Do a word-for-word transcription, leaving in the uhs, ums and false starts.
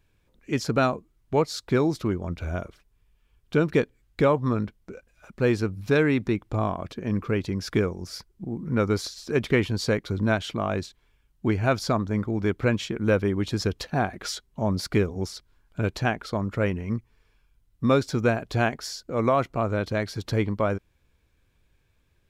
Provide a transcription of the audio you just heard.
It's about what skills do we want to have. Don't forget, government plays a very big part in creating skills. You know, the education sector is nationalised. We have something called the apprenticeship levy, which is a tax on skills and a tax on training. Most of that tax, a large part of that tax, is taken by